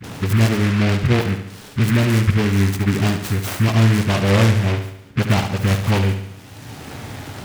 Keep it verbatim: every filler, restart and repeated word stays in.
There's never been more important, as many employees will be anxious not only about their own health, but that of their colleagues.